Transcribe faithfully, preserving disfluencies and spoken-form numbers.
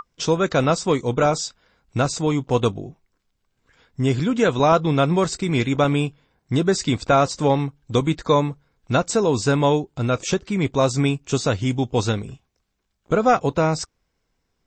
človeka na svoj obraz, na svoju podobu. Nech ľudia vládnu nad morskými rybami, nebeským vtáctvom, dobytkom, nad celou zemou a nad všetkými plazmi, čo sa hýbu po zemi. Prvá otázka.